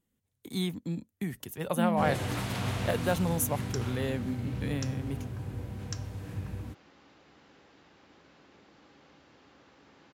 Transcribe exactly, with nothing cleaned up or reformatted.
i ukevis. Altså jeg var helt, det er som noen svart hull i, i mitt